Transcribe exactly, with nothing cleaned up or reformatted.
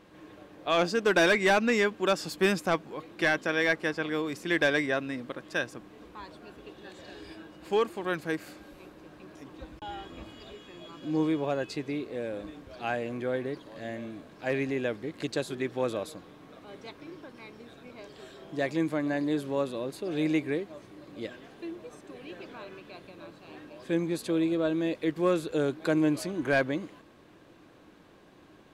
और वैसे तो डायलॉग याद नहीं है, पूरा सस्पेंस था, क्या चलेगा क्या चलेगा वो, इसलिए डायलॉग याद नहीं है, पर अच्छा है सब। पाँच में से कितना star? Four four point five. Movie बहुत अच्छी थी, I enjoyed it and I really loved it. Kichcha Sudeep was awesome. Jacqueline Fernandes भी है। Jacqueline Fernandes was also really great. या फिल्म की स्टोरी के बारे में क्या कहना चाहेंगे? फिल्म की स्टोरी के बारे में इट वाज कन्विंसिंग, ग्रैबिंग